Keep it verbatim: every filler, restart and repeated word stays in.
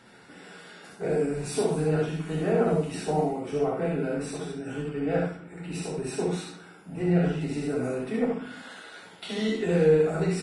Euh, sources d'énergie primaires, donc qui sont, je rappelle, les sources d'énergie primaires, qui sont des sources d'énergie qui existent dans la nature, qui, euh, avec